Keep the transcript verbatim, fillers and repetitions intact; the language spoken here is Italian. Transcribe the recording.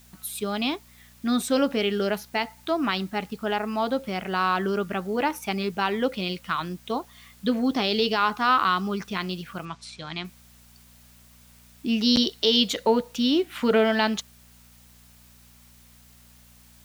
azione, non solo per il loro aspetto, ma in particolar modo per la loro bravura sia nel ballo che nel canto, dovuta e legata a molti anni di formazione. Gli H O T furono lanciati